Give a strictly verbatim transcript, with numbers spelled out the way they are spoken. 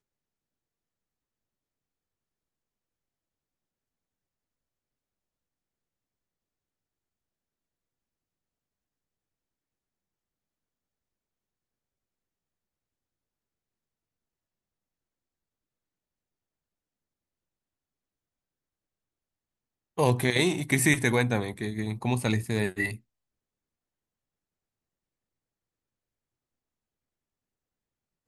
Ok, ¿y qué hiciste? Cuéntame, ¿qué, qué- cómo saliste de allí?